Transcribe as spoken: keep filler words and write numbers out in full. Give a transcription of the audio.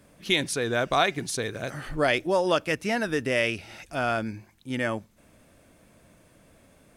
Can't say that, but I can say that. Right. Well, look, at the end of the day, um, you know,